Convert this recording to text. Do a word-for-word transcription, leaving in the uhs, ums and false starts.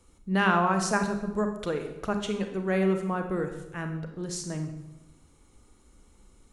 Now I sat up abruptly, clutching at the rail of my berth and listening.